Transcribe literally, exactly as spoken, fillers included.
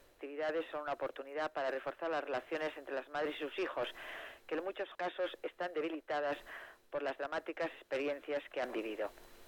actividades son una oportunidad para reforzar las relaciones entre las madres y sus hijos, que en muchos casos están debilitadas por las dramáticas experiencias que han vivido.